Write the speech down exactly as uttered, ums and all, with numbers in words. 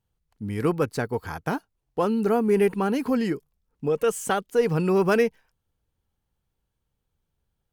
मेरो बच्चाको खाता पन्ध्र मिनेटमा नै खोलियो। म त साँच्चै भन्नु हो भने